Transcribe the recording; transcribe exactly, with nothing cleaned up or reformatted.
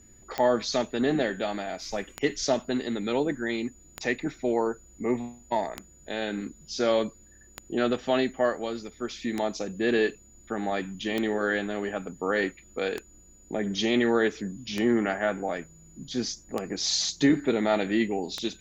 carve something in there, dumbass. Like, hit something in the middle of the green, take your four, move on. And so, you know, the funny part was the first few months I did it from like January, and then we had the break. But like January through June, I had like just like a stupid amount of eagles just